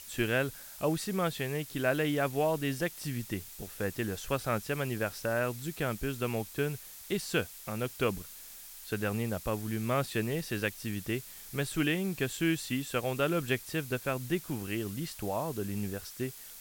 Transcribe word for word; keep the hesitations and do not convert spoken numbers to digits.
Turel a aussi mentionné qu'il allait y avoir des activités pour fêter le soixantième anniversaire du campus de Moncton, et ce, en octobre. Ce dernier n'a pas voulu mentionner ces activités, mais souligne que ceux-ci seront dans l'objectif de faire découvrir l'histoire de l'université